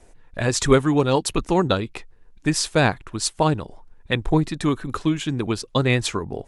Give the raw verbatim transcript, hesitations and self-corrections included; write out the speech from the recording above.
As to everyone else but Thorndyke, this fact was final and pointed to a conclusion that was unanswerable.